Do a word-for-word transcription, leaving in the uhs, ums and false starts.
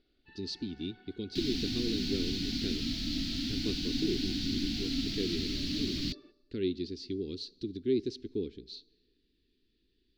Captain Speedy, he continued to howl and groan in terror, and Passepartout, whose duty it was to carry him in his knees, courageous as he was, took the greatest precautions.